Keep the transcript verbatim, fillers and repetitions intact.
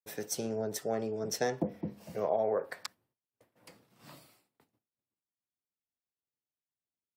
fifteen, one twenty, one ten. It'll all work.